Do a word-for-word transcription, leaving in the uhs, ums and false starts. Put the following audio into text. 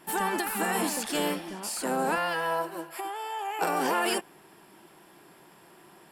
From the first kiss, oh, oh, how you